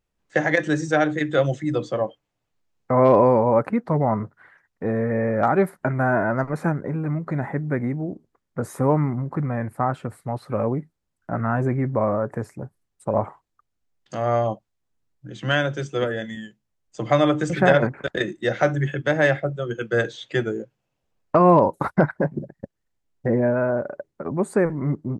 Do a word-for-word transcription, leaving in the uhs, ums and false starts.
في حاجات لذيذه، عارف ايه، بتبقى مفيده بصراحه. اه اه اه اكيد طبعا. آه عارف، انا انا مثلا ايه اللي ممكن احب اجيبه، بس هو ممكن ما ينفعش في مصر قوي. انا عايز اجيب آه، تسلا بصراحة. اه، اشمعنى تسلا بقى يعني؟ سبحان الله، تسلا مش دي عارف عارف. انت، يا حد بيحبها يا حد ما بيحبهاش كده يعني. اه هي، بص، هي م-